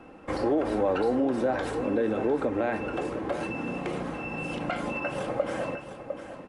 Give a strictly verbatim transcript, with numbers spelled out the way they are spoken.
Gỗ và gỗ mun ra, còn đây là gỗ cẩm lai.